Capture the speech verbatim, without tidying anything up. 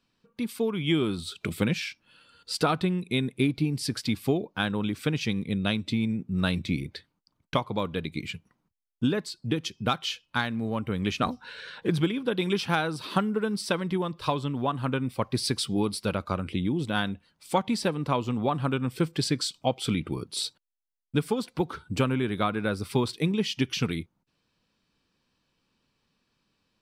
thirty-four years to finish, starting in eighteen sixty-four and only finishing in nineteen ninety-eight. Talk about dedication. Let's ditch Dutch and move on to English now. It's believed that English has one hundred seventy-one thousand one hundred forty-six words that are currently used and forty-seven thousand one hundred fifty-six obsolete words. The first book, generally regarded as the first English dictionary,